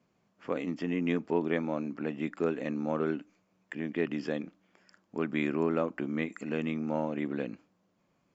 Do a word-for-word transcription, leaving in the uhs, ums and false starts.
For instance, new program on pedagogical and model curricular design will be rolled out to make learning more relevant.